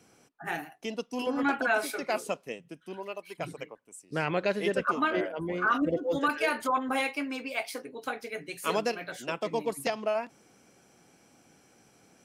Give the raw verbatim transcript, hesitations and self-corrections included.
হ্যাঁ কিন্তু তুলনাটা করতেছিস কার সাথে? তুই তুলনাটা তুই কার সাথে করতেছিস? না আমার কাছে যেটা আমি আমি তোমাকে আর জন ভাইয়াকে মেবি একসাথে কোথাও এক জায়গায় দেখছি, আমাদের নাটকও করছি আমরা।